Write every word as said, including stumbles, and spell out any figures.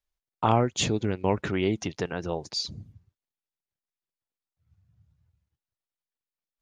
Are children more creative than adults?